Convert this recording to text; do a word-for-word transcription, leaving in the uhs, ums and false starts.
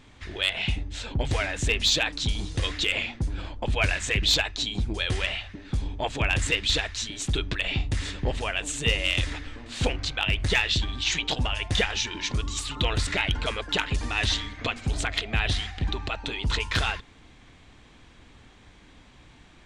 Ouais, envoie la Zeb Jackie, ok. Envoie la Zeb Jackie, ouais ouais. Envoie la Zeb Jackie, s'il te plaît. Envoie la Zeb. Funky marécagis, je suis trop marécageux. Je me dissous dans le sky comme un carré de magie. Pas de fond sacré magique, plutôt pâteux et très crade.